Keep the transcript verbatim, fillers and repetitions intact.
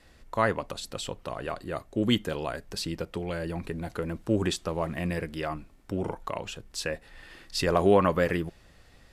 kaivata sitä sotaa ja, ja kuvitella, että siitä tulee jonkinnäköinen puhdistavan energian purkaus, että se siellä huono veri